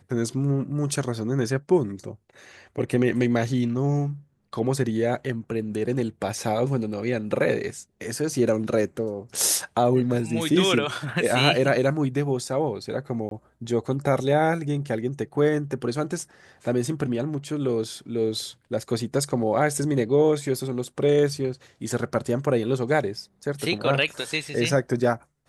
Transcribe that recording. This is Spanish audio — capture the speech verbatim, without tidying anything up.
Tienes mu- mucha razón en ese punto, porque me, me imagino cómo sería emprender en el pasado cuando no habían redes. Eso sí era un reto aún más Muy duro, difícil. Eh, ajá, era, sí. era muy de voz a voz, era como yo contarle a alguien, que alguien te cuente. Por eso antes también se imprimían mucho los, los, las cositas como, ah, este es mi negocio, estos son los precios, y se repartían por ahí en los hogares, ¿cierto? Sí, Como, ah, correcto, sí, sí, sí. exacto, ya.